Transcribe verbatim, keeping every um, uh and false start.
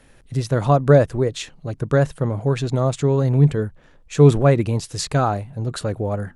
It is their hot breath which, like the breath from a horse's nostril in winter, shows white against the sky and looks like water.